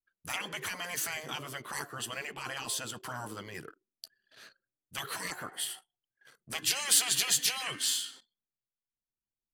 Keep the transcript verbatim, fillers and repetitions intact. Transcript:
They don't become anything other than crackers when anybody else says a prayer over them either. They're crackers. The juice is just juice.